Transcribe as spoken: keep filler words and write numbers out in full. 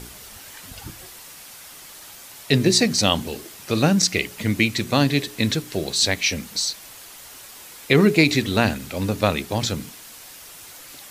In this example, the landscape can be divided into four sections. Irrigated land on the valley bottom,